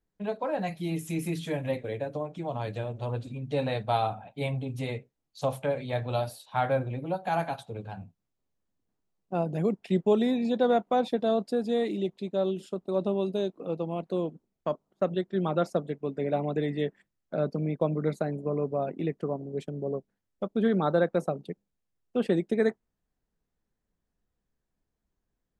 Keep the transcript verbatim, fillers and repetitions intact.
করে নাকি সিসি স্টুডেন্টরাই করে? এটা তোমার কি মনে হয়? যেমন ধরো যে ইন্টেলে বা এএমডি যে সফটওয়্যার ইয়াগুলা, হার্ডওয়্যার গুলো, এগুলো কারা কাজ করে ওখানে? আহ, দেখো ট্রিপলির যেটা ব্যাপার সেটা হচ্ছে যে ইলেকট্রিক্যাল, সত্যি কথা বলতে আহ, তোমার তো সব সাবজেক্টের মাদার সাবজেক্ট বলতে গেলে আমাদের এই যে আহ, তুমি কম্পিউটার সায়েন্স বলো বা ইলেকট্রো কমিউনিকেশন বলো, সবকিছুই মাদার একটা সাবজেক্ট। তো সেদিক থেকে